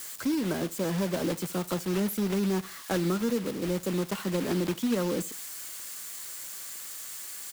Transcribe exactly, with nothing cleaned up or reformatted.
قيمة هذا الاتفاق الثلاثي بين المغرب والولايات المتحدة الأمريكية وإسرائيل